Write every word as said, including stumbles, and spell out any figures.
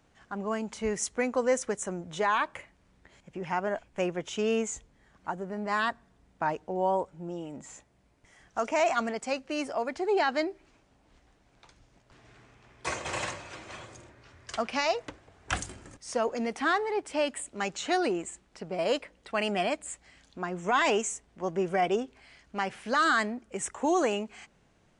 I'm going to sprinkle this with some Jack, if you have a favorite cheese. Other than that, by all means. Okay, I'm going to take these over to the oven. Okay, so in the time that it takes my chilies to bake, twenty minutes, my rice will be ready, my flan is cooling,